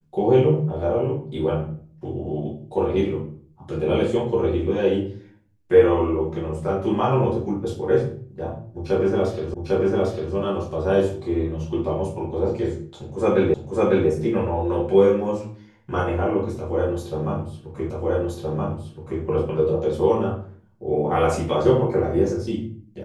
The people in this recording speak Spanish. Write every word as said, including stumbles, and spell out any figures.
cógelo, agárralo y bueno, tú corregirlo, aprender la lección, corregirlo de ahí, pero lo que no está en tus manos no te culpes por eso, ¿ya? Muchas veces las personas nos pasa eso, que nos culpamos por cosas que son cosas del, son cosas del destino, no, no podemos manejar lo que está fuera de nuestras manos, lo que está fuera de nuestras manos, lo que corresponde a otra persona o a la situación, porque la vida es así.